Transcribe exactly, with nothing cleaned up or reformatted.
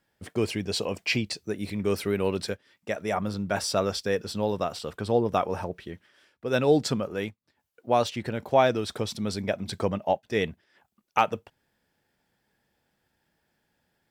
go through the sort of cheat that you can go through in order to get the Amazon bestseller status and all of that stuff, because all of that will help you. But then ultimately, whilst you can acquire those customers and get them to come and opt in, at the